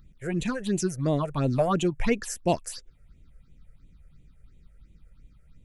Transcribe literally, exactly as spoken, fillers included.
Your intelligence is marred by large opaque spots.